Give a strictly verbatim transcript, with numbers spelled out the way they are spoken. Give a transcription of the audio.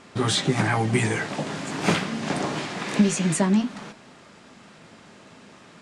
Go skiing, I will be there. Have you seen Sonny?